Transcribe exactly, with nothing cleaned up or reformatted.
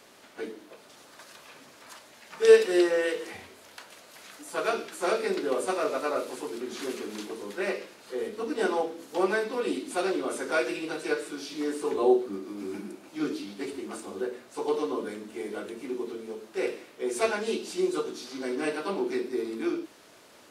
はい、で、えー、佐賀、佐賀県では佐賀だからこそできる支援ということで、えー、特にあのご案内の通り、佐賀には世界的に活躍する シーエスオー が多く誘致できていますので、そことの連携ができることによって、えー、佐賀に親族知事がいない方も受けている